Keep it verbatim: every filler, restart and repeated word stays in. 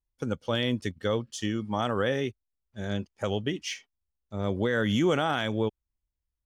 in the plane to go to Monterey and Pebble Beach, uh, where you and I will